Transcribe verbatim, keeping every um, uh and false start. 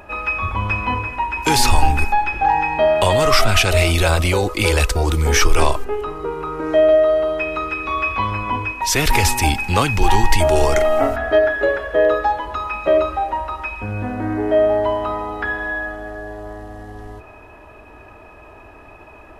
Összhang, a Marosvásárhelyi Rádió életmód műsora. Szerkeszti Nagybodó Tibor.